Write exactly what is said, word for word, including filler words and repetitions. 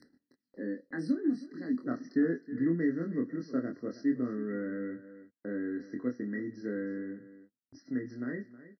Euh, Azul Astral. Parce que Gloomhaven va plus se rapprocher d'un... Euh, euh, c'est quoi, c'est Mage... Euh, c'est Mage Knight?